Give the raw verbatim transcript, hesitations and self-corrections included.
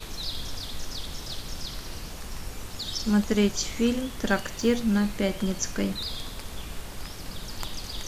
смотреть фильм трактир на пятницкой